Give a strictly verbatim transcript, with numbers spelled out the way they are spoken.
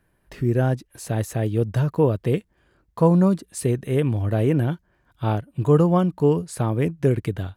ᱛᱷᱤᱨᱟᱡ ᱥᱟᱭᱥᱟᱭ ᱡᱳᱫᱷᱟ ᱠᱚ ᱟᱛᱮ ᱠᱚᱱᱳᱣᱡ ᱥᱮᱫ ᱮ ᱢᱚᱦᱰᱟᱭᱮᱱᱟ ᱟᱨ ᱜᱚᱲᱚᱣᱟᱱ ᱠᱚ ᱥᱟᱣ ᱮ ᱫᱟᱹᱲ ᱠᱮᱫᱟ ᱾